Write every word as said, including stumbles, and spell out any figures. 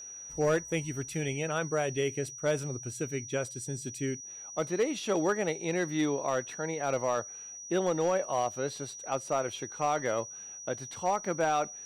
Report. Thank you for tuning in. I'm Brad Dacus, president of the Pacific Justice Institute. On today's show, we're going to interview our attorney out of our Illinois office, just outside of Chicago, uh, to talk about